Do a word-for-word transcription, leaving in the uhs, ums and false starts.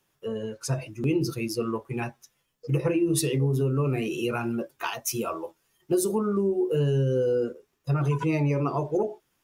كسب حجوين زخي زلو كينات بدحريو سعيبو زلو ناي إيران متقعتي الله نزغلو تناغيفين يرنا أقرو